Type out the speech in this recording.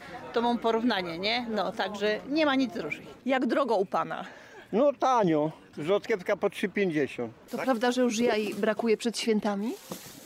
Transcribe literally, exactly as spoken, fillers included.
To mam porównanie, nie? No, także nie ma nic drożej. Jak drogo u pana? No tanio, rzodkiewka po trzy pięćdziesiąt. To tak? Prawda, że już jaj brakuje przed świętami?